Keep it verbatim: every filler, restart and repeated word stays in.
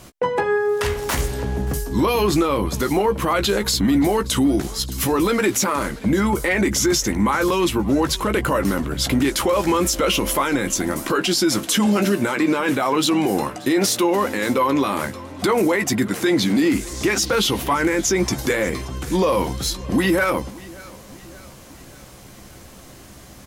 Lowe's knows that more projects mean more tools. For a limited time, new and existing MyLowe's Rewards credit card members can get twelve month special financing on purchases of two hundred ninety-nine dollars or more, in-store and online. Don't wait to get the things you need. Get special financing today. Lowe's, we help.